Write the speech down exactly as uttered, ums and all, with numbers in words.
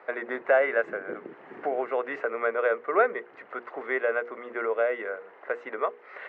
Les détails, là, ça, pour aujourd'hui, ça nous mènerait un peu loin, mais tu peux trouver l'anatomie de l'oreille euh, facilement.